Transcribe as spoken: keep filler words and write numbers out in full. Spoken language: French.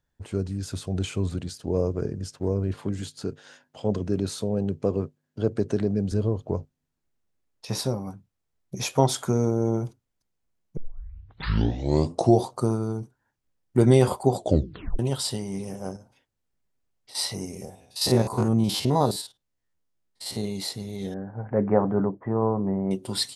Tu as dit, ce sont des choses de l'histoire et l'histoire, il faut juste prendre des leçons et ne pas re- répéter les mêmes erreurs, quoi. C'est ça, ouais. Et je pense que le cours que, le meilleur cours qu'on peut tenir, c'est, euh, c'est, euh, c'est la colonie chinoise. C'est, c'est, euh, la guerre de l'opium et tout ce